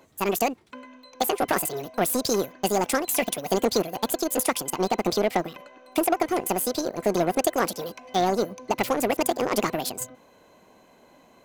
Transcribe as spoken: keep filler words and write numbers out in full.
Is that understood? A central processing unit, or C P U, is the electronic circuitry within a computer that executes instructions that make up a computer program. Principal components of a C P U include the arithmetic logic unit, A L U, that performs arithmetic and logic operations.